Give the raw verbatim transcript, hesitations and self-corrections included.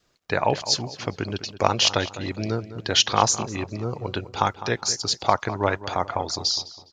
Der Aufzug verbindet die Bahnsteigebene mit der Straßenebene und den Parkdecks des Park-and-Ride-Parkhauses.